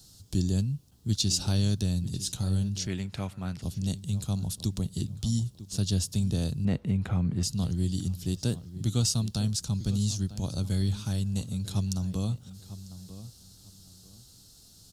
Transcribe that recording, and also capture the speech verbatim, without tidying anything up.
billion, which is higher than its current trailing twelve months of net income of two point eight billion, suggesting that net income is not really inflated, because sometimes companies report a very high net income number